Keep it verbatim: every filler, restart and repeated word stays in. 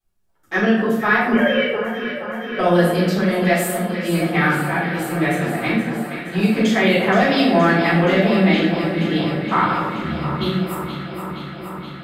I'm going to put five hundred dollars into an investing account at this investment bank. You can trade it however you want, and whatever you make, you can keep half.